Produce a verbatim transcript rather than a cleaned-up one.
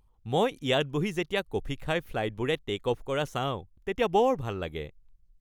মই ইয়াত বহি যেতিয়া কফি খাই ফ্লাইটবোৰে টে'ক অফ কৰা চাওঁ তেতিয়া বৰ ভাল লাগে।